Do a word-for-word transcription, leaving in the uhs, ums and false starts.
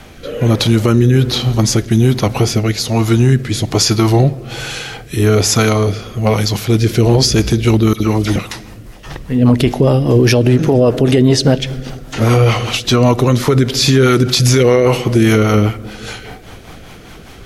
On a tenu vingt minutes, vingt-cinq minutes. Après, c'est vrai qu'ils sont revenus et puis ils sont passés devant. Et euh, ça, euh, voilà, ils ont fait la différence. Ça a été dur de, de revenir. Il a manqué quoi aujourd'hui pour, pour le gagner ce match ? euh, Je dirais encore une fois des, petits, euh, des petites erreurs, des... Euh,